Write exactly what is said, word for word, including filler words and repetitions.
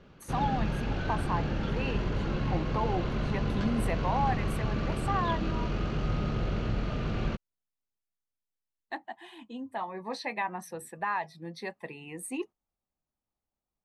Sonhos, e um passarinho verde me contou que dia quinze agora é seu aniversário. Então, eu vou chegar na sua cidade no dia treze.